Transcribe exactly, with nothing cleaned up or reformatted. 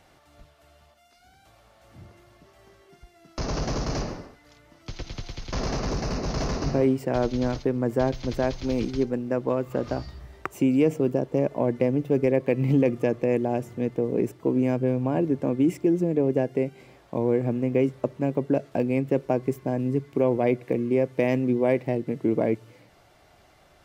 भाई साहब यहाँ पे मजाक मजाक में ये बंदा बहुत ज़्यादा सीरियस हो जाता है और डैमेज वगैरह करने लग जाता है लास्ट में, तो इसको भी यहाँ पे मैं मार देता हूँ। बीस किल्स मेरे हो जाते हैं और हमने गाइस अपना कपड़ा अगेंस्ट पाकिस्तान से पूरा वाइट कर लिया, पैन भी वाइट, हेलमेट भी वाइट।